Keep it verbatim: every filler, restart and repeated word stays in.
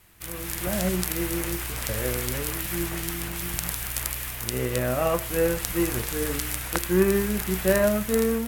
Yeah, I'll just be the truth, the truth you tell to.